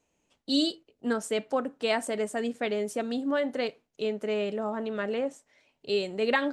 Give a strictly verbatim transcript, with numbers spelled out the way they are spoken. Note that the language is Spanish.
Y no sé por qué hacer esa diferencia mismo entre, entre los animales eh, de granja